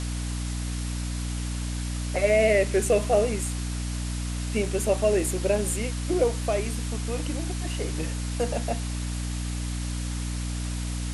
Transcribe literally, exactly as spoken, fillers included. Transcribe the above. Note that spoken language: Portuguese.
É, o pessoal fala isso. Sim, o pessoal fala isso. O Brasil é o país do futuro que nunca chega.